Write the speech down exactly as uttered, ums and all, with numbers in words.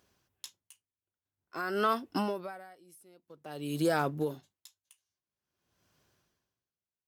Anọ mụbara ise pụtara iri abụọ.